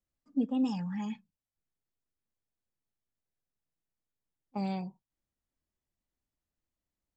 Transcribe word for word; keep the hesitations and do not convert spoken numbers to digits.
Như thế nào ha? À.